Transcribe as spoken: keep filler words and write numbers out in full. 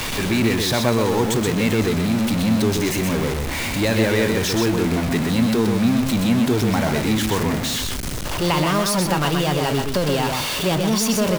Servir el sábado ocho de enero de mil quinientos diecinueve, y ha de haber de sueldo y mantenimiento mil quinientos maravedís por mes. La nao Santa María de la Victoria le había sido